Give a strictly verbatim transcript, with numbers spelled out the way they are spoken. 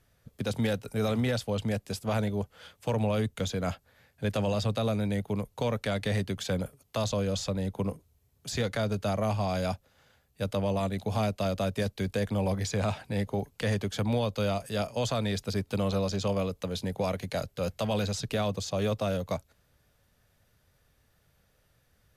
pitäisi miettiä, niin mies voisi miettiä sitä vähän niin kuin Formula ykkösinä. Eli tavallaan se on tällainen niin kuin korkean kehityksen taso, jossa niin kuin käytetään rahaa ja, ja tavallaan niin kuin haetaan jotain tiettyjä teknologisia niin kuin kehityksen muotoja. Ja osa niistä sitten on sellaisia sovellettavissa niin kuin arkikäyttöön. Että tavallisessakin autossa on jotain, joka